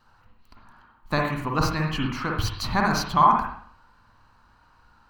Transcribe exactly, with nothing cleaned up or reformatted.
Thank you for listening to Tripp's Tennis Talk.